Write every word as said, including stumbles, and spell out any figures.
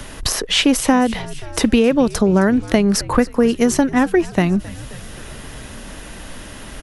She said, to be able to learn things quickly isn't everything.